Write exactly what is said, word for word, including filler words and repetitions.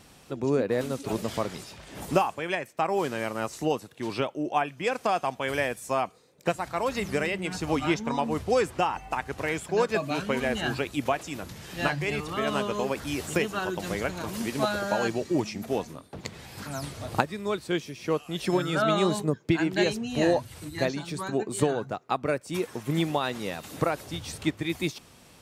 Но было реально трудно фармить. Да, появляется второй, наверное, слот все-таки уже у Альберта. Там появляется коса коррозии. Вероятнее всего, есть штормовой поезд. Да, так и происходит. Плюс появляется уже и ботинок. На Кэрри теперь она готова и с этим потом поиграть, потому что, видимо, покупала его очень поздно. один ноль все еще счет. Ничего не изменилось, но перевес по количеству золота. Обрати внимание, практически три тысячи.